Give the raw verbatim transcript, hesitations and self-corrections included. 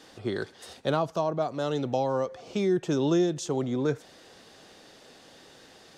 here. And I've thought about mounting the bar up here to the lid, so when you lift